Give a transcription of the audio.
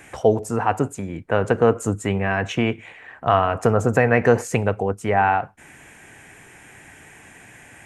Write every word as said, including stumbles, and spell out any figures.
投资他自己的这个资金啊，去呃真的是在那个新的国家